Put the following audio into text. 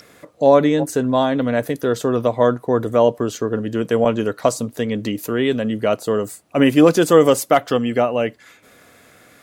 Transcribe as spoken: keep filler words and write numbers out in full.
audience in mind? I mean, I think there are sort of the hardcore developers who are going to be doing, they want to do their custom thing in D three, and then you've got sort of, I mean, if you looked at sort of a spectrum, you've got like